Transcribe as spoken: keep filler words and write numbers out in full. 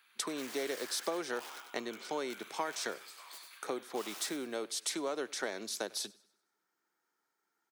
between data exposure and employee departure. Code forty-two notes two other trends that suggest